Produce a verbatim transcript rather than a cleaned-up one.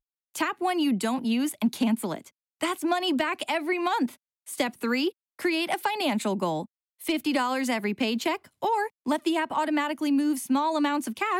Tap one you don't use and cancel it. That's money back every month. Step three, create a financial goal. fifty dollars every paycheck, or let the app automatically move small amounts of cash